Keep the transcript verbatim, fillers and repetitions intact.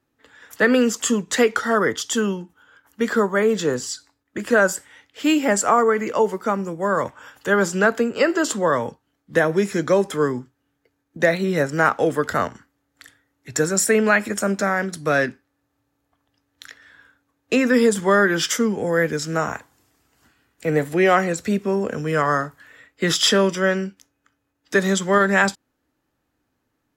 That means to take courage, to be courageous, because he has already overcome the world. There is nothing in this world that we could go through that he has not overcome. It doesn't seem like it sometimes, but either his word is true or it is not. And if we are his people and we are his children, then his word has